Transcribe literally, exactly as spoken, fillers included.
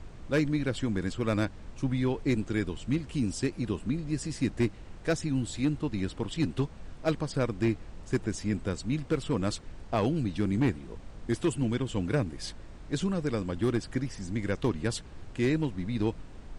La inmigración venezolana subió entre dos mil quince y dos mil diecisiete casi un ciento diez por ciento, al pasar de setecientas mil personas a un millón y medio. Estos números son grandes. Es una de las mayores crisis migratorias que hemos vivido